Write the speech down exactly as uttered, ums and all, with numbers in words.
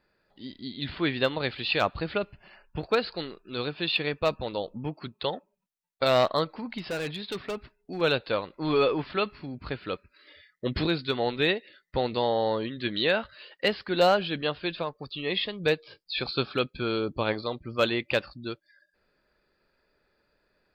il, il faut évidemment réfléchir après flop. Pourquoi est-ce qu'on ne réfléchirait pas pendant beaucoup de temps à un coup qui s'arrête juste au flop ou à la turn, ou euh, au flop ou pré-flop? On pourrait se demander pendant une demi-heure, est-ce que là j'ai bien fait de faire un continuation bet sur ce flop, euh, par exemple valet quatre deux?